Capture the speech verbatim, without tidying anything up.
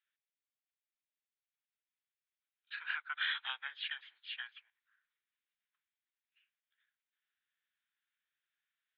啊，那确实确实。